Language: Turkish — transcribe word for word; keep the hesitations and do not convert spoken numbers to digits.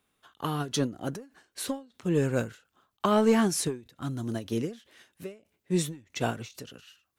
Ağacın adı sol pleureur, ağlayan söğüt anlamına gelir ve hüznü çağrıştırır.